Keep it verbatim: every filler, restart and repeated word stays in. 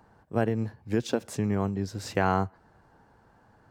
bei den Wirtschaftsjunioren dieses Jahr